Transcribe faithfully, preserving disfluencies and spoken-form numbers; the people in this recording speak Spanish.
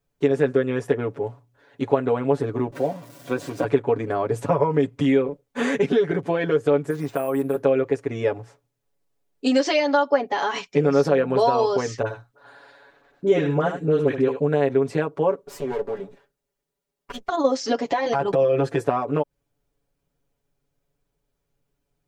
¿Quién es el dueño de este grupo? Y cuando vemos el grupo, resulta que el coordinador estaba metido en el grupo de los once y estaba viendo todo lo que escribíamos. Y no se habían dado cuenta. Ay, y no nos habíamos bobos. dado cuenta. Y el man nos metió una denuncia por ciberbullying. A todos los que estaban en el A grupo. todos los que estaban. No.